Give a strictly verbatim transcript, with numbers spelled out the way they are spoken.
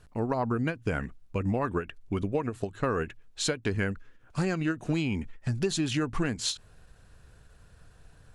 A robber met them, but Margaret, with wonderful courage, said to him, "I am your queen, and this is your prince."